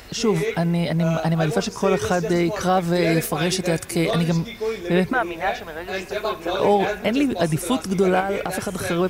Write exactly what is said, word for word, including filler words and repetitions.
שוב, אני, אני, אני מעדיפה שכל אחד יקרא ויפרש את זה, כי אני גם באמת מאמינה שמרגע שזה אור, אין לי עדיפות גדולה על אף אחד אחר